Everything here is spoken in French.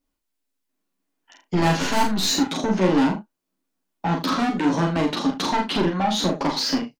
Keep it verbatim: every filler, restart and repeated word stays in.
La femme se trouvait là, en train de remettre tranquillement son corset.